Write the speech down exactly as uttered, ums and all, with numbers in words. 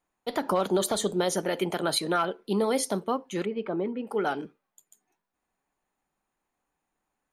Aquest acord no està sotmès a dret internacional i no és tampoc jurídicament vinculant.